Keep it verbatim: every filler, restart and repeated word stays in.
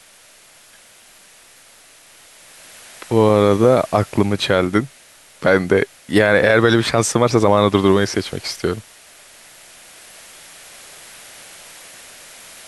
Bu arada aklımı çeldin. Ben de yani eğer böyle bir şansım varsa zamanı durdurmayı seçmek istiyorum.